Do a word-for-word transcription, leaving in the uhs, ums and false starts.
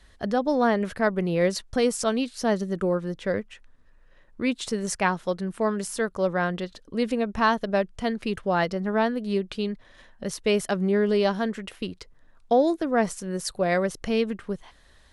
A double line of carbineers, placed on each side of the door of the church, reached to the scaffold and formed a circle around it, leaving a path about ten feet wide, and around the guillotine a space of nearly a hundred feet. All the rest of the square was paved with